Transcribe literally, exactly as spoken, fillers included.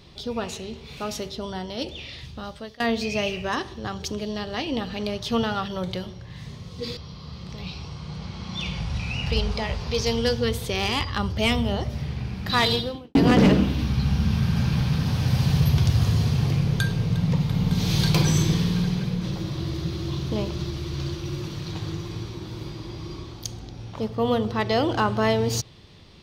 खेवबासै गावसोर खेवनानै माबाफोर गाज्रि जायोबा लांफिनगोन नालाय ओंखायनो खेवनाङा होनहरदों प्रिन्टार बेजों लोगोसे ओमफ्राय आङो खारलिबो मोनदों आरो नै बेखौ मोनफादों ओमफ्राय